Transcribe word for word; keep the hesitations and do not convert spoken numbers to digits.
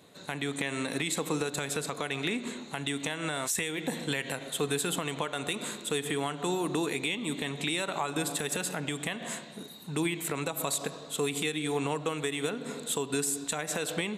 and you can reshuffle the choices accordingly, and you can uh, save it later. So this is one important thing. So if you want to do again, you can clear all these choices and you can do it from the first. So here you note down very well. So this choice has been